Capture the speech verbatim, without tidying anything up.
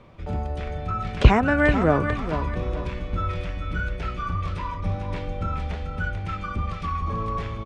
Cameron Road.